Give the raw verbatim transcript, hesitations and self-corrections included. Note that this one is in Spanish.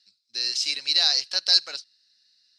de decir, mirá, está tal persona